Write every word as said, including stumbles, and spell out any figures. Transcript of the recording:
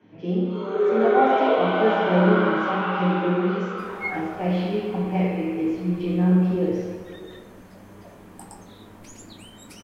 Jane. Singapore still offers value in some categories, especially compared with its regional peers.